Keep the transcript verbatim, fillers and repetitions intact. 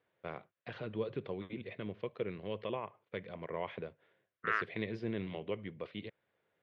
فأخد وقت طويل، إحنا بنفكّر إن هو طلع فجأة مرّة واحدة، بس إمم. في حين إذ إن الموضوع بيبقى فيه